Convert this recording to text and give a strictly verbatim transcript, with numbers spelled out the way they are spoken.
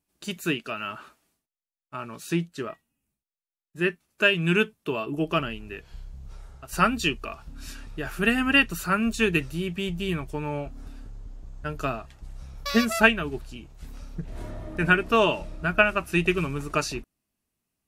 きついかな。あの、スイッチは。絶対ぬるっとは動かないんで。あ、さんじゅうか。いや、フレームレートさんじゅうで ディーブイディー のこの、なんか、天才な動きってなると、なかなかついていくの難しい。